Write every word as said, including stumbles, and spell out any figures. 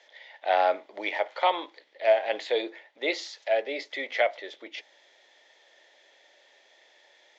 Um, we have come, uh, and so this, uh, these two chapters, which